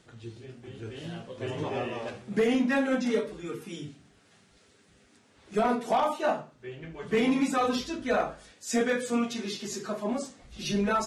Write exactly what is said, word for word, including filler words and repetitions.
Beyinden önce yapılıyor fiil. Yani tuhaf ya. Beynimize alıştık ya. Sebep sonuç ilişkisi kafamız jimnastik.